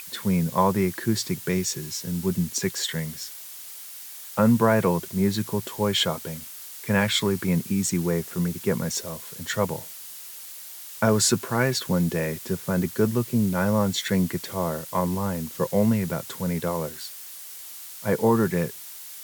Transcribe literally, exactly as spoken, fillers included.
between all the acoustic basses and wooden six strings. Unbridled musical toy shopping can actually be an easy way for me to get myself in trouble. I was surprised one day to find a good-looking nylon string guitar online for only about twenty dollars. I ordered it,